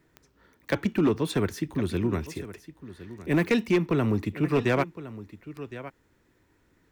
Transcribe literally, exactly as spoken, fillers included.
Capítulo doce, versículos del uno al siete. En aquel tiempo la multitud rodeaba